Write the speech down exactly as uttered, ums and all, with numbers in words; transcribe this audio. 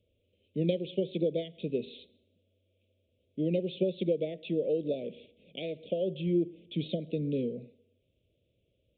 You're never supposed to go back to this. You were never supposed to go back to your old life. I have called you to something new.